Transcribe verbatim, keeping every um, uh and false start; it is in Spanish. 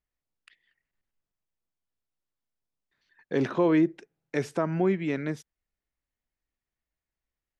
El Hobbit está muy bien.